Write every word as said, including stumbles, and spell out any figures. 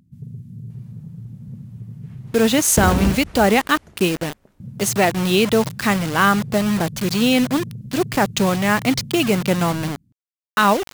Projeção in Vitória abgeben. Es werden jedoch keine Lampen, Batterien und Druckertoner entgegengenommen. Auch